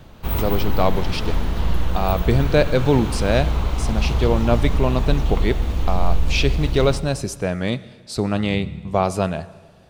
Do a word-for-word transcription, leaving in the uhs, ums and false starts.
Založil tábořiště. A během té evoluce se naše tělo navyklo na ten pohyb a všechny tělesné systémy jsou na něj vázané.